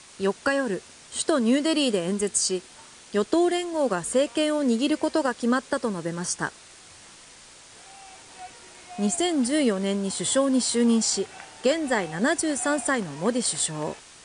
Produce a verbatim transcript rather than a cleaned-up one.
よっか夜、首都ニューデリーで演説し、与党連合が政権を握ることが決まったと述べました。にせんじゅうよねんに首相に就任し、現在ななじゅうさんさいのモディ首相。